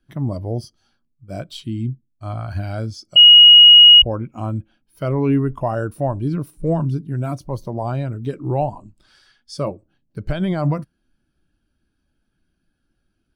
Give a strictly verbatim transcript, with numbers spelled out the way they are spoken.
income levels that she uh, has reported on federally required forms. These are forms that you're not supposed to lie on or get wrong. So depending on what